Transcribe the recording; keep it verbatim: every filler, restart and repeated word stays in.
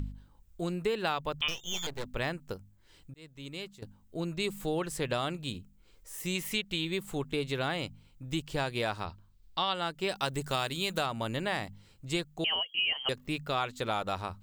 उं'दे लापता होने दे परैंत्त दे दिनें च उं'दी फोर्ड सेडान गी सीसीटीवी फुटेज राहें दिक्खेआ गेआ हा, हालां-के अधिकारियें दा मन्नना ऐ जे कोई व्यक्ति कार चला दा हा।